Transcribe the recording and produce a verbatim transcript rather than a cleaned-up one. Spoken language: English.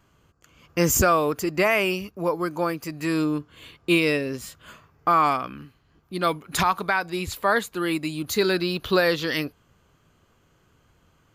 And so today, what we're going to do is, um, you know, talk about these first three, the utility, pleasure, and